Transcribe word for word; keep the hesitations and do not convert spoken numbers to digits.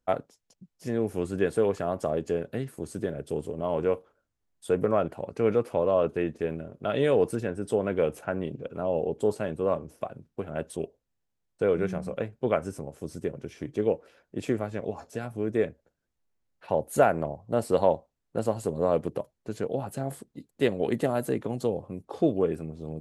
啊进入服饰店，所以我想要找一间哎服饰店来做做，然后我就随便乱投，结果就投到了这一间呢。那因为我之前是做那个餐饮的，然后我做餐饮做到很烦，不想再做，所以我就想说，哎、嗯，不管是什么服饰店我就去。结果一去发现，哇，这家服饰店好赞哦！那时候那时候他什么都还不懂，就觉得哇，这家店我一定要在这里工作，很酷诶，什么什么